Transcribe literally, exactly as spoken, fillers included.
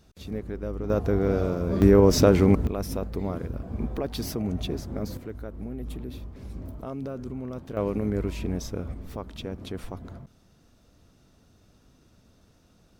Cine credea vreodată că eu o să ajung la satul mare? Dar îmi place să muncesc, am suflecat mânecile și am dat drumul la treabă. Nu mi-e rușine să fac ceea ce fac.